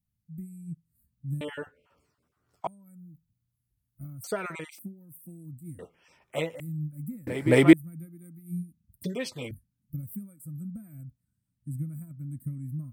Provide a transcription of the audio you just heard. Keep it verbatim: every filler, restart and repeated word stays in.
be there on uh, Saturday for full gear. And, and again, maybe, maybe it's my W W E conditioning, but I feel like something bad is going to happen to Cody's mom.